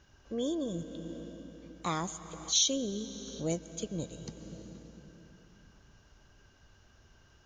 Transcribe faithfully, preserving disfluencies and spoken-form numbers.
"Meanie?" asked she with dignity.